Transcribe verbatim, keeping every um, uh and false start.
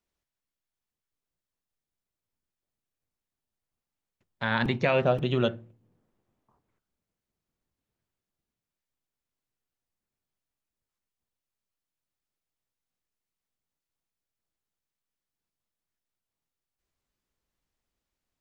À anh đi chơi thôi, đi du lịch.